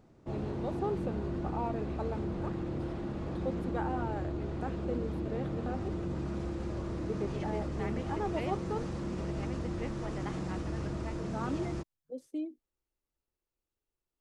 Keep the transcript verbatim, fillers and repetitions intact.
البصل في ال- في قعر الحلة من تحت، وتحطي بقى من تحت الفراخ بتاعتك. هي بتبقى بتتعمل يعني انا بفراخ بفضل بتتعمل بفراخ ولا لحمة؟ عشان انا بسمعك ان هي. تتعمل. بصي